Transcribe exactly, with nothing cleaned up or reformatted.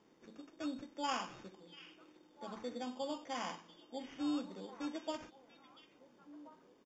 O que tem de plástico? Então vocês irão colocar o vidro. O vidro pode